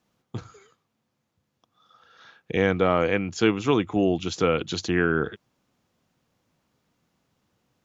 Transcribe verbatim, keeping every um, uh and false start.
and uh, and so it was really cool just to just to hear.